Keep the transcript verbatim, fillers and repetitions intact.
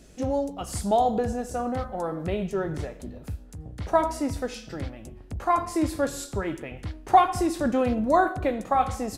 a small business owner, or a major executive. Proxies for streaming, proxies for scraping, proxies for doing work, and proxies